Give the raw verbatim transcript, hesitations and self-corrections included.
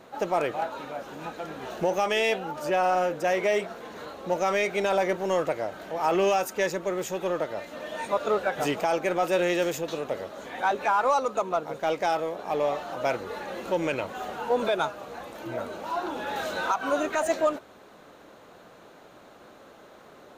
পারে মোকামে জায়গায় মোকামে কিনা লাগে পনেরো টাকা, আলু আজকে এসে পড়বে সতেরো টাকা। সতেরো টাকা জি, কালকের বাজার হয়ে যাবে সতেরো টাকা। কালকে আরো আলুর দাম বাড়বে? কালকে আরো আলু বাড়বে, কমবে না। কমবে না না। আপনাদের কাছে কোন